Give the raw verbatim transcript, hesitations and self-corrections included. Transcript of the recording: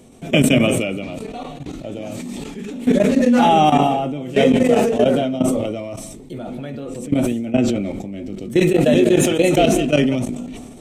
ありがとうございます。ありがとうございます。ありがとうございます。ああ、どうも、ありがとうございます。ありがとうございます。今、コメント、すみません、今、ラジオのコメントと。全然大丈夫です。それ使わせていただきます。